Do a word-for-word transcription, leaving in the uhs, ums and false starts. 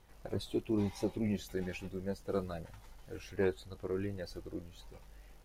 Растет уровень сотрудничества между двумя сторонами, расширяются направления сотрудничества.